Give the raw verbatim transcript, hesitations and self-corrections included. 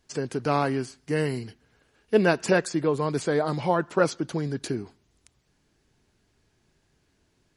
and to die is gain. In that text, he goes on to say, I'm hard pressed between the two.